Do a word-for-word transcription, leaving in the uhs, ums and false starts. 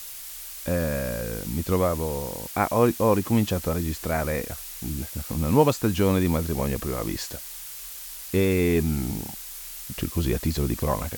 eh, mi trovavo ah, ho, ho ricominciato a registrare una nuova stagione di Matrimonio a prima vista, e cioè così a titolo di cronaca,